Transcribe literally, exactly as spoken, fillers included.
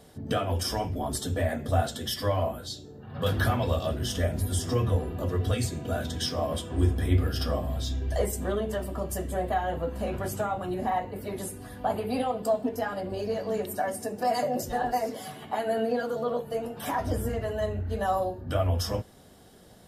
Donald Trump wants to ban plastic straws, but Kamala understands the struggle of replacing plastic straws with paper straws. It's really difficult to drink out of a paper straw when you had, if you're just, like if you don't gulp it down immediately, it starts to bend. Yes. And, then, and then, you know, the little thing catches it and then, you know. Donald Trump.